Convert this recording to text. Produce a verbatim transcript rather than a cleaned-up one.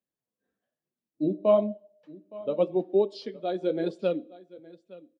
Upam, da vas bo pot še kdaj zanesla